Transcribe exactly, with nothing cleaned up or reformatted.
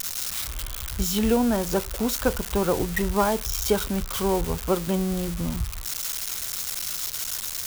Зеленая закуска, которая убивает всех микробов в организме.